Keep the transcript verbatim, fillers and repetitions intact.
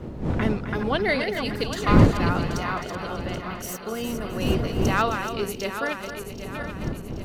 I'm, I'm wondering if you could talk about doubt a little bit and explain the way that doubt is different